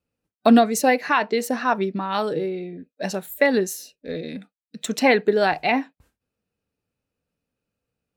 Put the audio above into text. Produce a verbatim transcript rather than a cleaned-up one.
Og når vi så ikke har det, så har vi meget øh, altså fælles øh, totalbilleder af